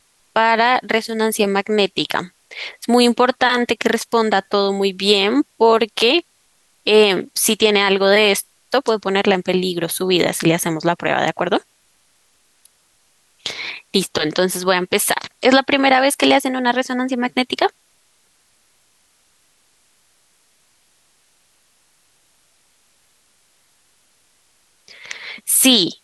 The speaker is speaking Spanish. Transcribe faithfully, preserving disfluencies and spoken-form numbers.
para resonancia magnética. Es muy importante que responda todo muy bien porque eh, si tiene algo de esto puede ponerla en peligro su vida si le hacemos la prueba, ¿de acuerdo? Listo, entonces voy a empezar. ¿Es la primera vez que le hacen una resonancia magnética? Sí,